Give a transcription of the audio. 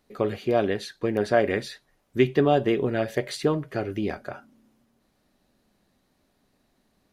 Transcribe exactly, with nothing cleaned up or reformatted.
Colegiales, Buenos Aires, víctima de una afección cardíaca.